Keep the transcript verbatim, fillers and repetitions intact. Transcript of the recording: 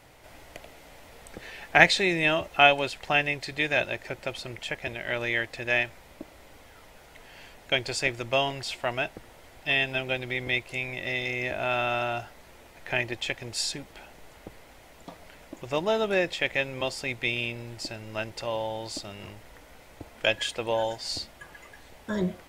Actually, you know, I was planning to do that. I cooked up some chicken earlier today. Going to save the bones from it, and I'm going to be making a uh, kind of chicken soup with a little bit of chicken, mostly beans and lentils and vegetables. Fine.